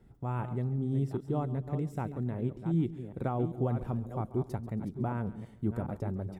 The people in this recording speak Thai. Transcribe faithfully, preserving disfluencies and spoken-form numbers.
ว่ายังมีสุดยอดนักคณิตศาสตร์คนไหนที่เราควรทำความรู้จักกันอีกบ้างอยู่กับอาจารย์บัญช